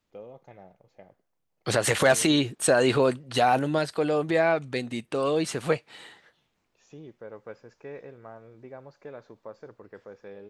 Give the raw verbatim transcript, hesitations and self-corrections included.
todo a Canadá, o sea, O sea, se fue eh, así, o sea, dijo, ya nomás Colombia, vendí todo y se fue. sí, pero pues es que el man, digamos que la supo hacer, porque pues él